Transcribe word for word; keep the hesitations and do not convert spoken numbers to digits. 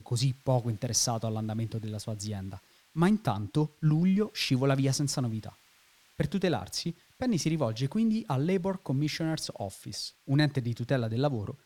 così poco interessato all'andamento della sua azienda. Ma intanto luglio scivola via senza novità. Per tutelarsi, Penny si rivolge quindi al Labor Commissioner's Office, un ente di tutela del lavoro